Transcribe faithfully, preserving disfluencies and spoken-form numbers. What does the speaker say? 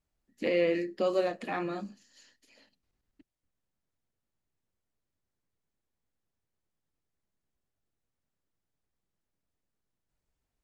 el, toda la trama.